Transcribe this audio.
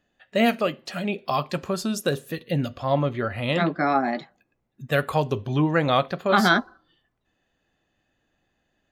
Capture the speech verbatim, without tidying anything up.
They have like tiny octopuses that fit in the palm of your hand. Oh, God. They're called the blue ring octopus. Uh-huh.